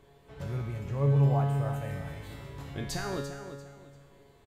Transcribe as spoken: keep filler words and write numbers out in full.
It's going to be enjoyable to watch for our fan base. And talent, talent, talent.